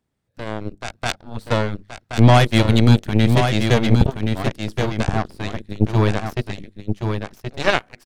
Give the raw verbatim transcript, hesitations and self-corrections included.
Um, that, that also, that, that in my view, when you move to a new city, it's very move to a new city, it's very important so you can enjoy that city. You can enjoy that city. Yeah.